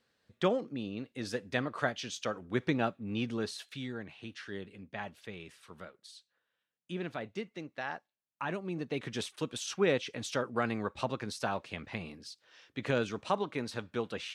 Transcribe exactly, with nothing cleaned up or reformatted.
Don't mean is that Democrats should start whipping up needless fear and hatred in bad faith for votes. Even if I did think that, I don't mean that they could just flip a switch and start running Republican-style campaigns, because Republicans have built a